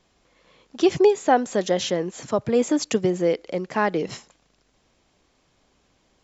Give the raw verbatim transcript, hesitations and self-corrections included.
Give me some suggestions for places to visit in Cardiff